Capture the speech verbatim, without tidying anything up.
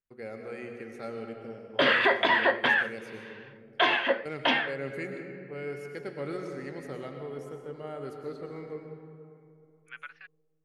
Quedando ahí, quién sabe ahorita dónde estaría, qué estaría haciendo, ¿no? Pero, pero en fin, pues, ¿qué te parece si seguimos hablando de este tema después, Fernando? Me parece